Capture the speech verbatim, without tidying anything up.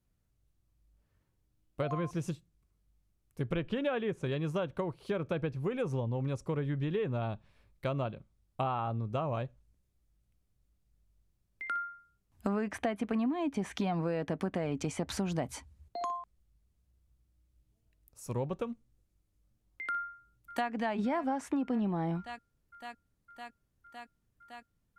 Поэтому если сейчас... Ты прикинь, Алиса, я не знаю, какого хера ты опять вылезла, но у меня скоро юбилей на канале. А, ну давай. Вы, кстати, понимаете, с кем вы это пытаетесь обсуждать? С роботом? Тогда я вас не понимаю. Так, так, так, так, так.